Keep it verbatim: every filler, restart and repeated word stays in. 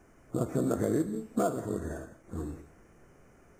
ما تسمى كذب ما تحول هذا.